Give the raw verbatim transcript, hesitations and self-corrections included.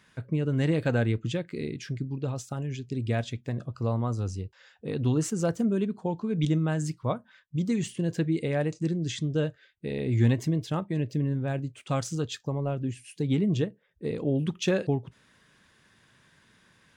ya da nereye kadar yapacak? E, çünkü burada hastane ücretleri gerçekten akıl almaz vaziyet. E, dolayısıyla zaten böyle bir korku ve bilinmezlik var. Bir de üstüne tabii eyaletlerin dışında e, yönetimin, Trump yönetiminin verdiği tutarsız açıklamalar da üst üste gelince e, oldukça korkutucu.